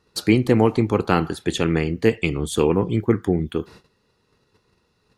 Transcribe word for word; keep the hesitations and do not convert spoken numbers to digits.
La spinta è molto importante specialmente, e non solo, in quel punto.